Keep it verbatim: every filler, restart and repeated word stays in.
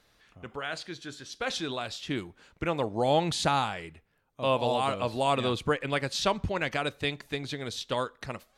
Huh. Nebraska's just, especially the last two, been on the wrong side of, of a lot of, of a lot yeah. of those breaks. And like at some point, I got to think things are going to start kind of